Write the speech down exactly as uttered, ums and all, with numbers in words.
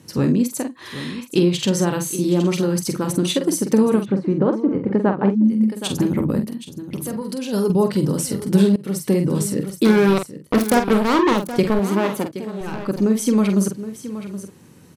своє місце, і що зараз є можливості класно вчитися. Ти говорив про свій досвід, і ти казав, а що з ним робити? І це був дуже глибокий досвід, дуже непростий досвід. І ось ця програма, яка називається «Як». От ми всі можемо